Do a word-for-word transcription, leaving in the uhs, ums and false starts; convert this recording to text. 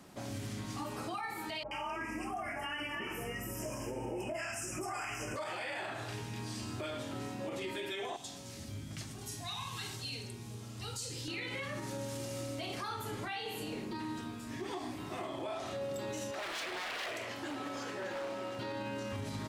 Of course they are your Dionysus. Oh, yes, right. Right, I am. But what do you think they want? What's wrong with you? Don't you hear them? They come to praise you. Oh, well.